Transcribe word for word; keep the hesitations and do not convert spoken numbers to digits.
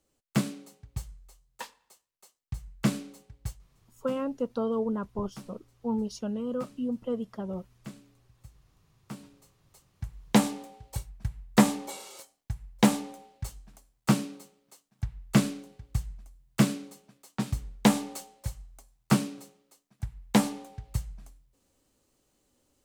Fue ante todo un apóstol, un misionero y un predicador.